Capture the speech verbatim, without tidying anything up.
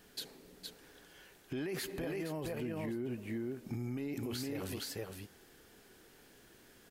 L'expérience de Dieu met au service.